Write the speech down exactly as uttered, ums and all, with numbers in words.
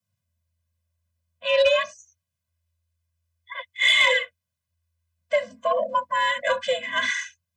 alias เต็มโต๊ะมากๆโอเคค่ะ